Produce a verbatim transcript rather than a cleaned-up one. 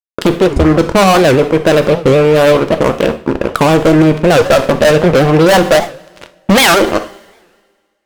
Som betalar lite istället för att göra olika saker. Kan inte ni förlåta så att jag vet inte om det hjälper. Men